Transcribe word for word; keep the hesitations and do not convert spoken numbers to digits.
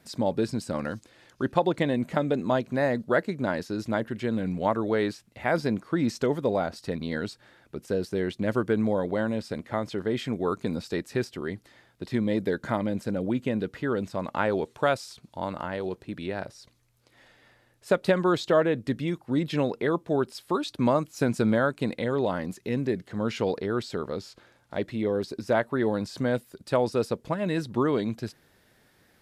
small business owner. Republican incumbent Mike Naig recognizes nitrogen in waterways has increased over the last ten years, but says there's never been more awareness and conservation work in the state's history. The two made their comments in a weekend appearance on Iowa Press on Iowa P B S. September started Dubuque Regional Airport's first month since American Airlines ended commercial air service. I P R's Zachary Oren Smith tells us a plan is brewing to